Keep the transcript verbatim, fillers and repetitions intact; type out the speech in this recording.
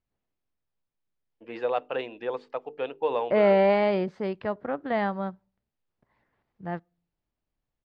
Em vez dela aprender, ela só tá copiando e colando, né? É, esse aí que é o problema, né?